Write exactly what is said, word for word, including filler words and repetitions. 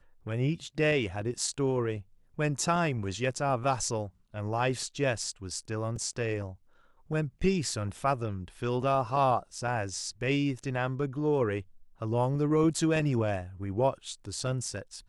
when each day had its story, when time was yet our vassal, and life's jest was still unstale, when peace unfathomed filled our hearts as, bathed in amber glory, along the road to anywhere we watched the sunsets